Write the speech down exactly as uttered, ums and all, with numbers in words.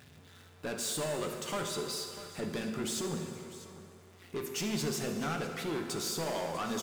that Saul of Tarsus had been pursuing. If Jesus had not appeared to Saul on his